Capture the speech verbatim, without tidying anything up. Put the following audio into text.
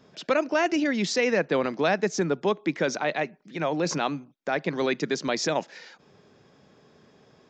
But I'm glad to hear you say that, though, and I'm glad that's in the book because I, I you know, listen, I'm I can relate to this myself.